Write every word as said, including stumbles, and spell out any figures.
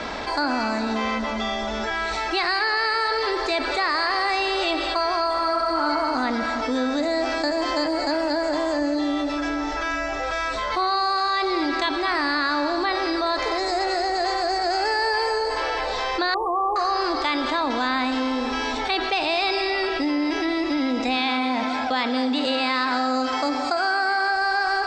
หนึ่งเดียว